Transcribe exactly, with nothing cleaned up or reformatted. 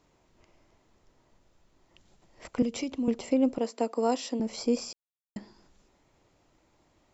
включить мультфильм простоквашино все серии